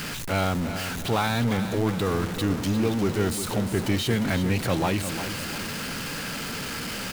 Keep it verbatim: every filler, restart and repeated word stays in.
um, plan in order to deal with this competition and make a life